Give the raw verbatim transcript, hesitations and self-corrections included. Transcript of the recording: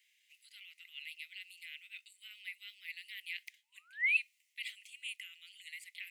พูดตลอดตลอดอะไรเงี้ยเวลามีงานว่าแบบเออว่างไหมว่างไหมแล้วงานเนี้ยเหมือนต้องไปไปทำที่อเมริกามั้งหรืออะไรสักอย่าง